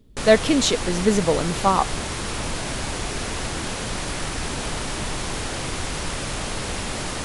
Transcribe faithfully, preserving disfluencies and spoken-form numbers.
Their kinship is visible in the fog.